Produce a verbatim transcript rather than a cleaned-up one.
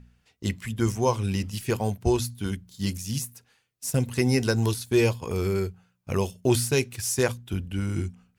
et puis de voir les différents postes qui existent, s'imprégner de l'atmosphère, euh, alors au sec, certes, de,